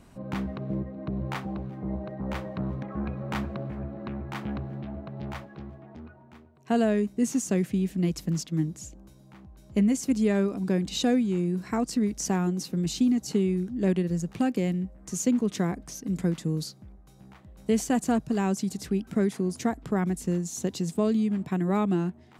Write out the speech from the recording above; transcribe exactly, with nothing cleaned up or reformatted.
Hello, this is Sophie from Native Instruments. In this video, I'm going to show you how to route sounds from Maschine two loaded as a plugin to single tracks in Pro Tools. This setup allows you to tweak Pro Tools track parameters such as volume and panorama